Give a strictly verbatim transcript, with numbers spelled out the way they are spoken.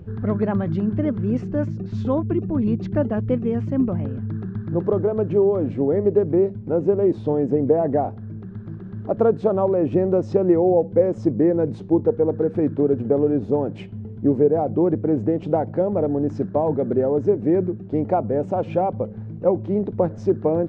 Programa de entrevistas sobre política da T V Assembleia. No programa de hoje, o M D B nas eleições em B H. A tradicional legenda se aliou ao P S B na disputa pela Prefeitura de Belo Horizonte. E o vereador e presidente da Câmara Municipal, Gabriel Azevedo, que encabeça a chapa, é o quinto participante